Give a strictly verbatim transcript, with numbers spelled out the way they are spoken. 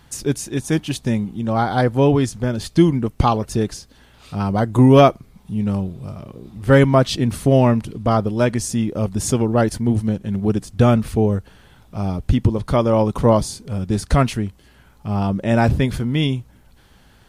It's it's, it's interesting. You know, I, I've always been a student of politics. Um, I grew up, you know, uh, very much informed by the legacy of the civil rights movement and what it's done for uh, people of color all across uh, this country. Um, and I think for me,